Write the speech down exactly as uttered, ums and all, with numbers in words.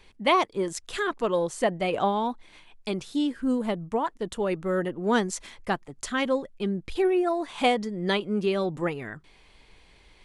"That is capital," said they all, and he who had brought the toy bird at once got the title Imperial Head Nightingale Bringer.